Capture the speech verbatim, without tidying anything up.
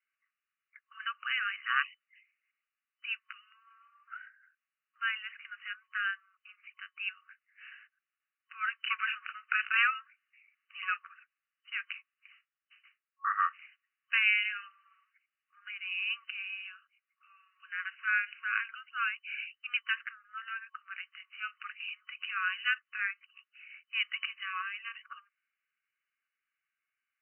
uno puede bailar tipo bailes que no sean tan incitativos, porque por ejemplo un perreo ni locos, ¿sí o qué? Ajá. Pero un merengue o una salsa, algo suave, y mientras que uno lo haga con buena intención, porque hay gente que va a bailar tranqui y gente que ya va a bailar con